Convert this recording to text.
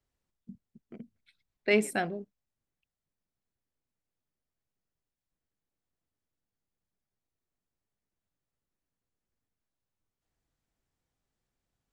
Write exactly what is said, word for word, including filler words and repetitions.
Pensando.